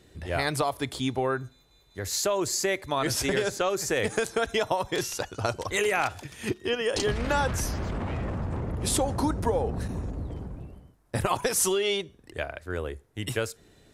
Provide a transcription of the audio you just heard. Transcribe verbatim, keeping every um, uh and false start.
Yeah. Hands off the keyboard. You're so sick, Mondesi. You're so sick. That's what he always says. I love Ilya. Ilya, you're nuts. You're so good, bro. And honestly... Yeah, really. He just...